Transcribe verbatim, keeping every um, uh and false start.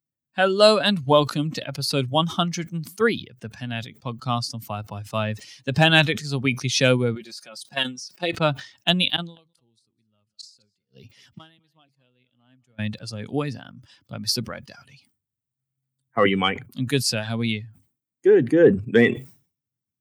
Hello and welcome to episode one hundred three of the Pen Addict podcast on five by five. The Pen Addict is a weekly show where we discuss pens, paper, and the analog tools that we love so dearly. My name is Mike Hurley, and I'm joined, as I always am, by Mister Brad Dowdy. How are you, Mike? I'm good, sir. How are you? Good, good. Man,